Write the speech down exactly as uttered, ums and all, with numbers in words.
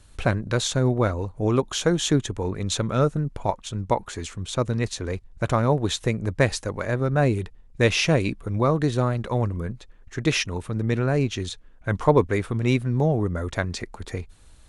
plant does so well or looks so suitable in some earthen pots and boxes from southern Italy that I always think the best that were ever made. Their shape and well-designed ornament traditional from the Middle Ages, and probably from an even more remote antiquity.